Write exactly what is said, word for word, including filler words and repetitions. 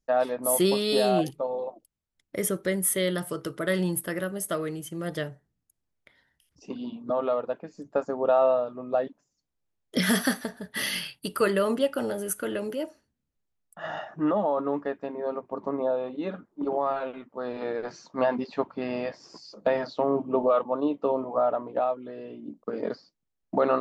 sociales, no postear Sí, todo. eso pensé, la foto para el Instagram está buenísima ya. Sí, no, la verdad que sí está asegurada los likes. ¿Y Colombia? ¿Conoces Colombia? No, nunca he tenido la oportunidad de ir. Igual, pues me han dicho que es, es un lugar bonito, un lugar amigable y pues, bueno,